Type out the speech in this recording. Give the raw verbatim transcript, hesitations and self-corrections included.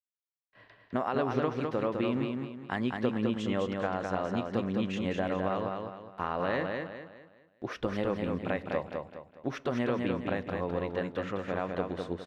No ale už roky to robím a nikto mi nič neodkázal, nikto mi nič nedaroval, ale už to nerobím preto. Už to nerobím preto, hovorí tento šofér autobusu.